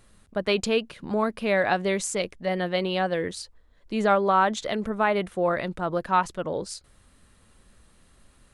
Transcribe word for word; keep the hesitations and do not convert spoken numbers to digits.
but they take more care of their sick than of any others. These are lodged and provided for in public hospitals.